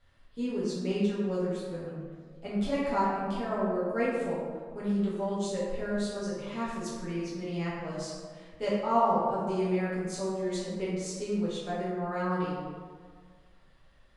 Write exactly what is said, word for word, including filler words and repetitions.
He was Major Witherspoon, and Kennicott and Carroll were grateful when he divulged that Paris wasn't half as pretty as Minneapolis, that all of the American soldiers had been distinguished by their morality.